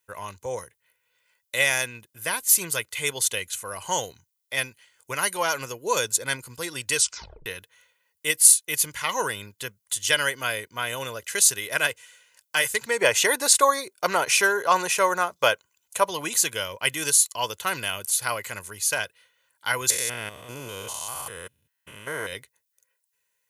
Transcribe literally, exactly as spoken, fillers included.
on board. And that seems like table stakes for a home. And when I go out into the woods and I'm completely disconnected, it's it's empowering to, to generate my, my own electricity. And I, I think maybe I shared this story, I'm not sure on the show or not, but a couple of weeks ago, I do this all the time now, it's how I kind of reset. I was